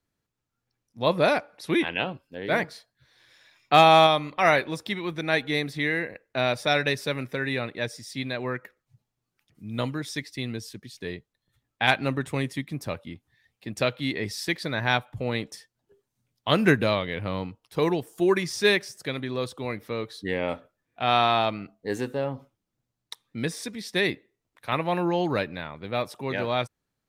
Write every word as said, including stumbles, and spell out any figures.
Love that. Sweet. I know. There you Thanks. go. Um, all right, let's keep it with the night games here. Uh, Saturday, seven thirty on S E C Network. Number sixteen, Mississippi State at number twenty-two, Kentucky. Kentucky, a six and a half point underdog at home. Total forty-six. It's going to be low scoring, folks. Yeah. Um, Is it, though? Mississippi State, kind of on a roll right now. They've outscored yep. the last